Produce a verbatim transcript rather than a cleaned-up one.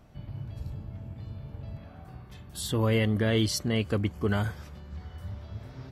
So ayan guys, naikabit ko na.